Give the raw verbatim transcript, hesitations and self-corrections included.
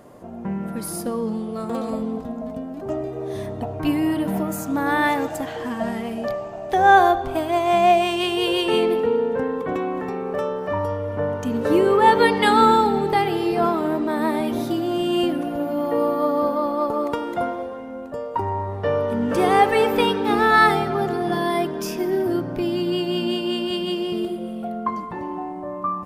For so long, a beautiful smile to hide the pain. Did you ever know that you're my hero? And everything I would like to be.